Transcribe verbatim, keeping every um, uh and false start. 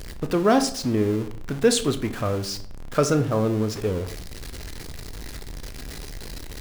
But the rest knew that this was because Cousin Helen was ill.